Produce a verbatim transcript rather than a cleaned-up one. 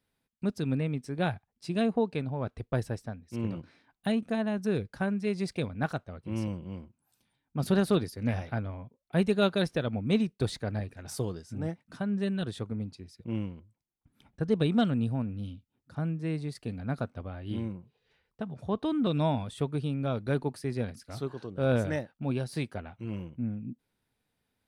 陸奥宗光が治外法権の方は撤廃させたんですけど、うん、相変わらず関税自主権はなかったわけですよ。うんうん、まあそれはそうですよね、はい、あの相手側からしたらもうメリットしかないから。そうですね、うん、完全なる植民地ですよ、うん、例えば今の日本に関税自主権がなかった場合、うん、多分ほとんどの食品が外国製じゃないですか。そういうことなんですね、うん、もう安いから、うんうん、